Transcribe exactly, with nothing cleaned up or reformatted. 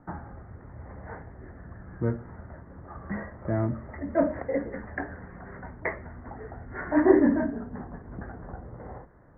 Flip. Down.